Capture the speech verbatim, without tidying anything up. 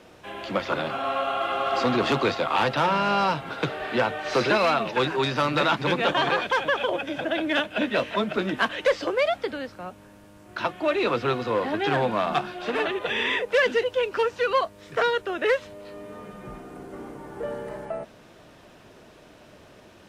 来ましたね。その時もショックでしたよ。あいたーやっと来たわおじさんだなと思ったんで。おじさんがいや本当に。あ、じゃあ染めるってどうですか？かっこ悪いよ、それこそそっちの方が。ではジュニケン今週もスタートです。